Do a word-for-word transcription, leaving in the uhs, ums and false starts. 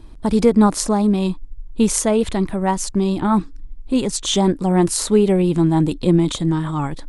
But he did not slay me. He saved and caressed me. Ah, he is gentler and sweeter even than the image in my heart.